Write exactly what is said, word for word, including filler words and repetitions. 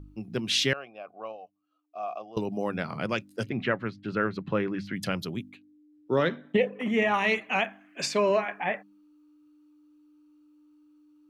them sharing that role uh, a little more now. I like. I think Jeffress deserves to play at least three times a week. Right? Yeah. Yeah. I. I so I. I